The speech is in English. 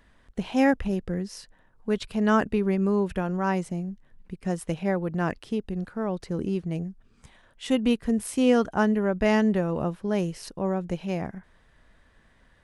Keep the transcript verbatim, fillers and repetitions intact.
The hair papers, which cannot be removed on rising, because the hair would not keep in curl till evening, should be concealed under a bandeau of lace or of the hair.